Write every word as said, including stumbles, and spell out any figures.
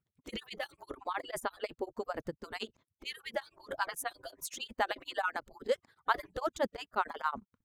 திருவிதாங்கூர் மாநில சாலை போக்குவரத்து துறை திருவிதாங்கூர் அரசாங்கம் ஸ்ரீ தலைமையிலான போது அதன் தோற்றத்தை காணலாம்.